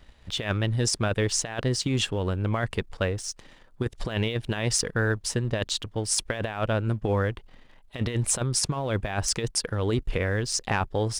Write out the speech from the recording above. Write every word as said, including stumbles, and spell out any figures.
Jem and his mother sat as usual in the marketplace, with plenty of nice herbs and vegetables spread out on the board, and in some smaller baskets early pears, apples,